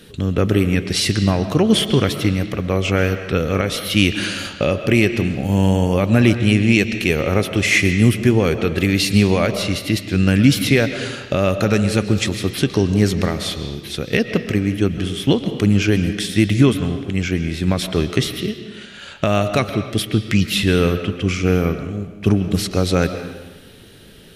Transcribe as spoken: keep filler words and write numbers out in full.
Но удобрение – это сигнал к росту, растение продолжает расти, при этом однолетние ветки, растущие, не успевают одревесневать, естественно, листья, когда не закончился цикл, не сбрасываются. Это приведет, безусловно, к понижению, к серьезному понижению зимостойкости. Как тут поступить, тут уже ну, трудно сказать.